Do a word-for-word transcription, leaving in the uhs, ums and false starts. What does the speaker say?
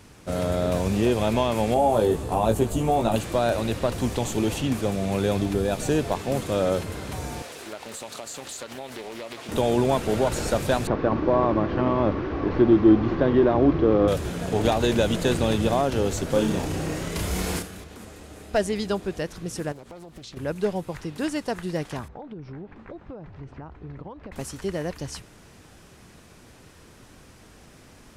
Euh, on y est vraiment à un moment. Et, alors effectivement, on n'arrive pas, on n'est pas tout le temps sur le fil comme on l'est en W R C. Par contre, euh, la concentration que ça demande de regarder tout le temps au loin pour voir si ça ferme, ça ferme pas, machin. Essayer de, de distinguer la route euh, pour regarder de la vitesse dans les virages, euh, c'est pas évident. Pas évident peut-être, mais cela n'a pas empêché Loeb de remporter deux étapes du Dakar en deux jours. On peut appeler cela une grande capacité d'adaptation.